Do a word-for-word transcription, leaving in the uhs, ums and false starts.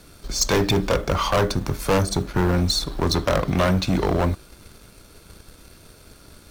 stated that the height of the first appearance was about ninety or one